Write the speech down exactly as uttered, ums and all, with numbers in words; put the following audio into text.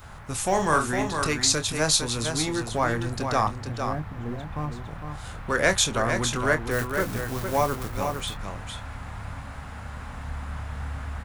The former agreed to take such vessels as we required him to dock where Exodar would direct their equipment with water propellers.